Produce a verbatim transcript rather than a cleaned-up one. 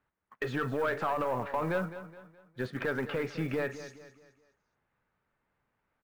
Is your boy Talanoa Hufanga? Just because in case he gets